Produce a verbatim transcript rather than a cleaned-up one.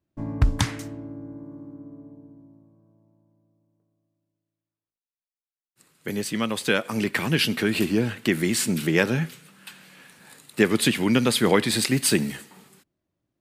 Wenn jetzt jemand aus der anglikanischen Kirche hier gewesen wäre, der wird sich wundern, dass wir heute dieses Lied singen.